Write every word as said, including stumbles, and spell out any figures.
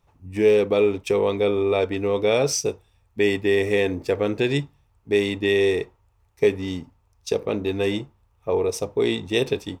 jeeɓal cawangal laabi nogas ɓeyde hen capantati ɓeyde kadi capanɗe nayi hawra sappo e jeetati